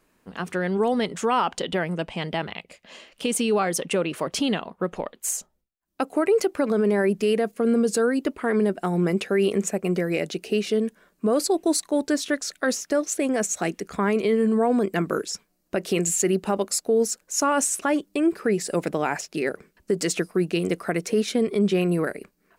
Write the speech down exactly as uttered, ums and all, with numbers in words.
after enrollment dropped during the pandemic. K C U R's Jody Fortino reports. According to preliminary data from the Missouri Department of Elementary and Secondary Education, most local school districts are still seeing a slight decline in enrollment numbers. But Kansas City Public Schools saw a slight increase over the last year. The district regained accreditation in January.